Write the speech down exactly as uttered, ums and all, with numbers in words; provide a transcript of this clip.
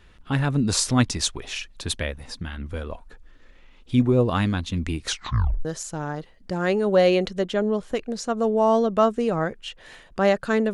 I haven't the slightest wish to spare this man Verloc. He will, I imagine, be extreme. This side, dying away into the general thickness of the wall above the arch by a kind of